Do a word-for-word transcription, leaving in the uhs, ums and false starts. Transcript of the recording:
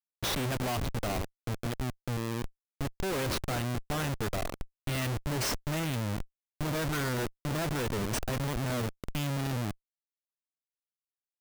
she had lost a dog. In the forest trying to find her dog. And this name, whatever, whatever it is, I don't know, came in